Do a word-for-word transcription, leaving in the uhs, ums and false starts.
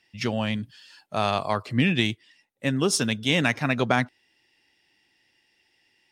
join uh, our community. And listen, again, I kind of go back